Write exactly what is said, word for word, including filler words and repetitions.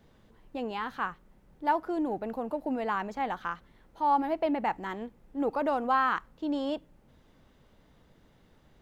อย่างเงี้ยค่ะแล้วคือหนูเป็นคนควบคุมเวลาไม่ใช่เหรอคะพอมันไม่เป็นไปแบบนั้นหนูก็โดนว่าทีนี้